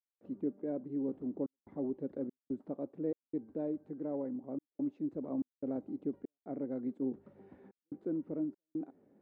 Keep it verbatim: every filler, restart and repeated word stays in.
ኢትዮጵያ በህይወቱን ቆልሐው ተጠቢው ተቀትለ ግዳይ ትግራዋይ መኻኑ ኮሚሽን ሰብአዊ መሰላት ኢትዮጵያ አረጋግጡ ግብፅን ፈረንሳይን